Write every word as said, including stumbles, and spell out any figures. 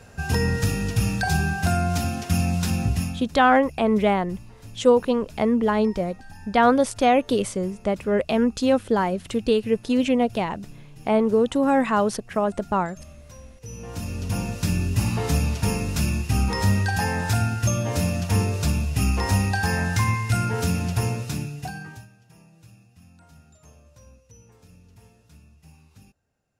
She turned and ran, choking and blinded, down the staircases that were empty of life to take refuge in a cab and go to her house across the park.